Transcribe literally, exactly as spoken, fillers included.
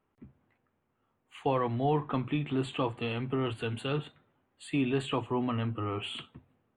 For a more complete list of the emperors themselves, see List of Roman emperors.